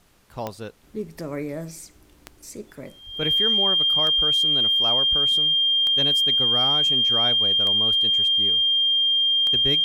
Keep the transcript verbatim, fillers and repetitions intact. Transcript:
calls it Victoria's Secret. But if you're more of a car person than a flower person, then it's the garage and driveway that'll most interest you. The big